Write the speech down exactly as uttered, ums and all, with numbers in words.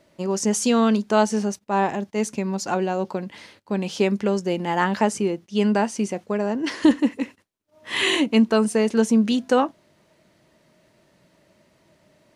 negociación y todas esas partes que hemos hablado con, con ejemplos de naranjas y de tiendas, si se acuerdan. Entonces los invito